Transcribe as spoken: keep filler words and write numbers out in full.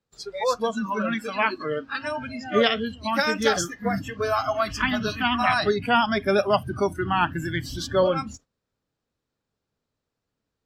It wasn't running for Lafford. I know, but he's got, he had his you can't ask the question without waiting for the reply. That, but you can't make a little off-the-cuff remark as if it's just going...